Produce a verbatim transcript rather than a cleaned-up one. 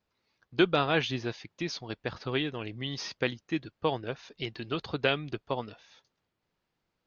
Deux barrages désaffectés sont répertoriés dans les municipalités de Portneuf et de Notre-Dame-de-Portneuf.